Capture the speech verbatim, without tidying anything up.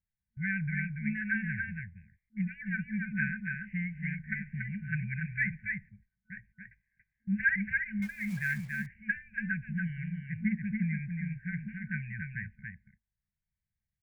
We'll do it in another part. In order to do that, he will press on and when I face it. While I'm doing that, I stumbled upon a piece of news from her father newspaper.